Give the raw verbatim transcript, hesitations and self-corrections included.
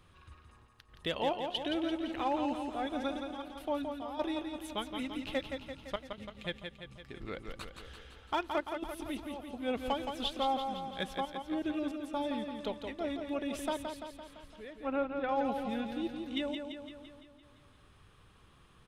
Der Ort stöberte mich auf und einer seiner machtvollen Marien zwang mich in die Ketten. Anfangs nutzte mich nicht, um ihre Feinde zu strafen. Es war eine würdelose Zeit, doch immerhin wurde ich satt. Irgendwann hörten wir auf, wir lieben ihr